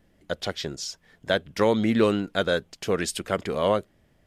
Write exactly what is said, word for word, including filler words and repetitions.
attractions that draw million other tourists to come to our